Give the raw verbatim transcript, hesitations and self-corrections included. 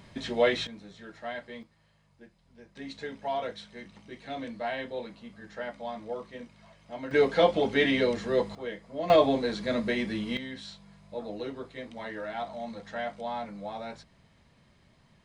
situations as you're trapping, that, that these two products could become invaluable and keep your trap line working. I'm going to do a couple of videos real quick. One of them is going to be the use of a lubricant while you're out on the trap line and why that's